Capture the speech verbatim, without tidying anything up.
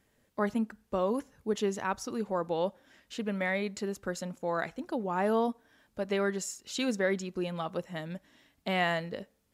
or I think both, which is absolutely horrible. She'd been married to this person for, I think, a while, but they were just, she was very deeply in love with him. And